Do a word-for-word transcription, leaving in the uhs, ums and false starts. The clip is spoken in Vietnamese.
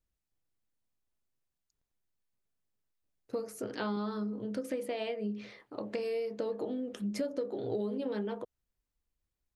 Thuốc s- ờ, thuốc xây xe thì ok, tôi cũng trước tôi cũng uống nhưng mà nó